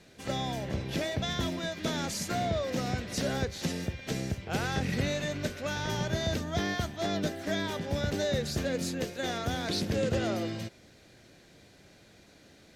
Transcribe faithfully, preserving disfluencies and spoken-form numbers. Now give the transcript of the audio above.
Came out with my soul untouched. I hid in the cloud and wrath of the crowd. When they said sit down, I stood up.